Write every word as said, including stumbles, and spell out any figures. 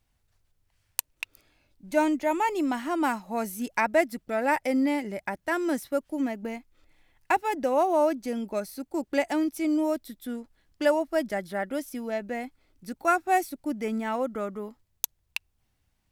John Dramani Mahama xɔ zi abe dukplɔla ene le Atamis ƒe ku megbe. Eƒe dɔwɔwɔwo dze ŋgɔ suku kple eŋutinuwo tutu kple woƒe dzadzraɖo si wɔe be dukɔa ƒe sukudenyawo ɖɔ ɖo.